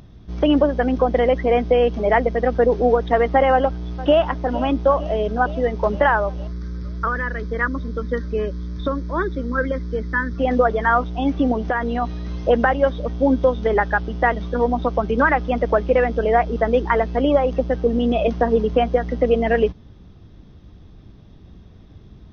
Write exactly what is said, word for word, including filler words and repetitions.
En impuestos también contra el ex gerente general de Petroperú, Hugo Chávez Arévalo, que hasta el momento eh, no ha sido encontrado. Ahora reiteramos entonces que son once inmuebles que están siendo allanados en simultáneo en varios puntos de la capital. Nosotros vamos a continuar aquí ante cualquier eventualidad y también a la salida y que se culmine estas diligencias que se vienen realizando.